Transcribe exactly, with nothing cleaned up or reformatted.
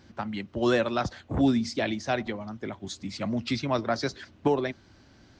también poderlas judicializar y llevar ante la justicia. Muchísimas gracias por la